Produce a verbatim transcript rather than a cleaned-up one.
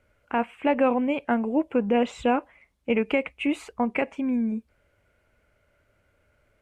À flagorner un groupe d'achats et le cactus en catimini.